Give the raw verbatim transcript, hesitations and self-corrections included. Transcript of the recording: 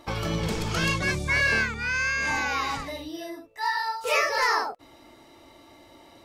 Wherever you go, you go!